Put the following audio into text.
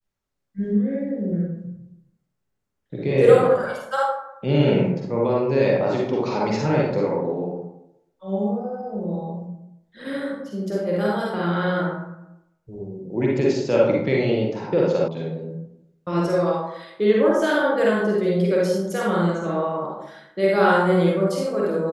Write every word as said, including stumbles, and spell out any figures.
음, 그게, 들어본 적 있어? 음, 들어봤는데 아직도 감이 살아있더라고. 어, 진짜 대단하다. 음, 우리 때 진짜 빅뱅이 탑이었죠, 완전히. 맞아. 일본 사람들한테도 인기가 진짜 많아서 내가 아는 일본 친구도